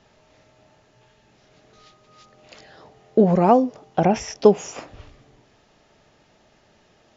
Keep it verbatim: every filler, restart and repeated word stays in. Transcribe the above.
урал ростов